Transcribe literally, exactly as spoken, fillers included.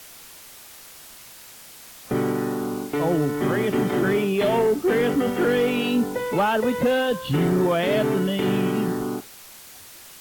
Oh, Christmas tree, oh, Christmas tree, why do we touch you at the knee?